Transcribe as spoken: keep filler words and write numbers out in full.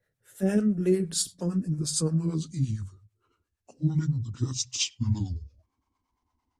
Fan blades spun in the summer's eve, cooling the guests below.